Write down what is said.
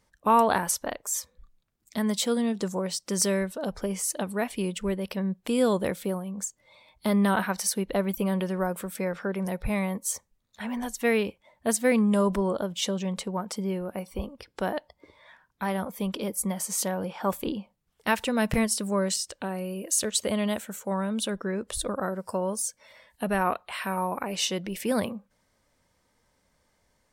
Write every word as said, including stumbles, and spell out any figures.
all aspects. And the children of divorce deserve a place of refuge where they can feel their feelings and not have to sweep everything under the rug for fear of hurting their parents. I mean, that's very that's very noble of children to want to do, I think, but I don't think it's necessarily healthy. After my parents divorced, I searched the internet for forums or groups or articles about how I should be feeling.